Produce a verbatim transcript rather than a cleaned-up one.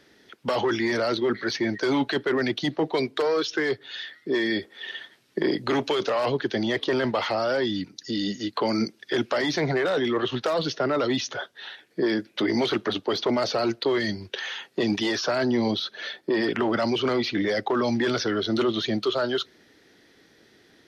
bajo el liderazgo del presidente Duque, pero en equipo con todo este eh, eh, grupo de trabajo que tenía aquí en la embajada y, y, y con el país en general, y los resultados están a la vista. Eh, tuvimos el presupuesto más alto en en diez años, eh, logramos una visibilidad de Colombia en la celebración de los doscientos años